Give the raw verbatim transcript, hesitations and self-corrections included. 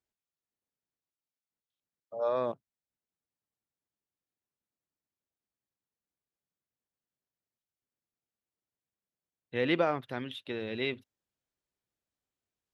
آه. هي ليه بقى ما بتعملش كده؟ هي ليه؟